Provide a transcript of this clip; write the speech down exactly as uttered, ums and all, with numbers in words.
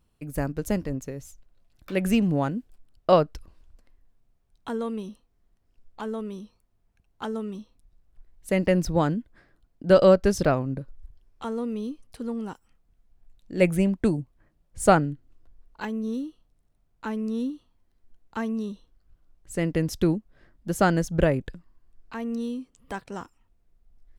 Example sentences. Lexeme one. Earth. Alomi. Alomi. Alomi. Sentence one. The earth is round. Alomi tulungla. Lexeme two. Sun. Ani. Ani. Ani. Sentence two. The sun is bright. Ani takla.